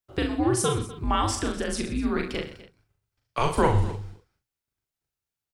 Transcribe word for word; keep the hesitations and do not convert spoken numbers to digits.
Ben, what were some milestones as you, you were a kid? I'm from